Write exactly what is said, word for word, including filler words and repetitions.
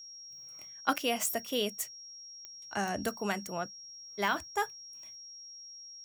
aki ezt a két uh, dokumentumot leadta,